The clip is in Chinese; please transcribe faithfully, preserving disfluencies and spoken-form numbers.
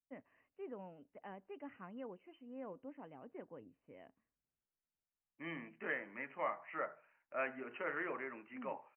是这种呃这个行业我确实也有多少了解过一些。嗯，对，没错，是呃有确实有这种机构，